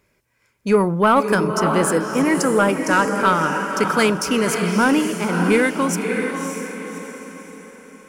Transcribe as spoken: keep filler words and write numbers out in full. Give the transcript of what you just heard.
You're welcome to visit inner delight dot com to claim Tina's money and miracles